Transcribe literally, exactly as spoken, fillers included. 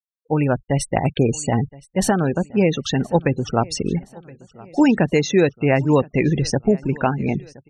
olivat tästä äkeissään ja sanoivat Jeesuksen opetuslapsille: kuinka te syötte ja juotte yhdessä publikaanien